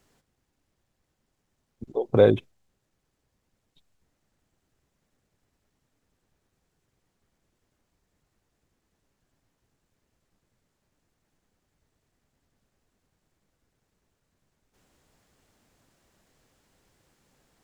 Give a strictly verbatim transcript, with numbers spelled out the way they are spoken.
no prédio.